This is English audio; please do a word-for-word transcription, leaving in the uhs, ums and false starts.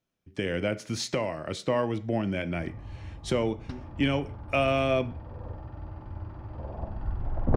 there. That's the star. A star was born that night. So, you know, uh,